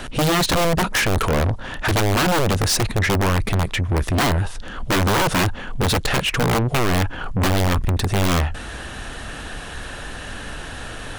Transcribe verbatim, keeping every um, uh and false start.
He used an induction coil, having one end of the secondary wire connected with the earth, while the other was attached to a wire running up into the air.